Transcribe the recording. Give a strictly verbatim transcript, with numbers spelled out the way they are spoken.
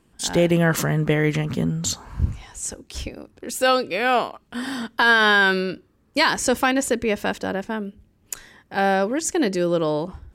She's dating our friend Barry Jenkins. Yeah, so cute. They're so cute. Um, yeah, so find us at B F F dot F M. Uh, we're just going to do a little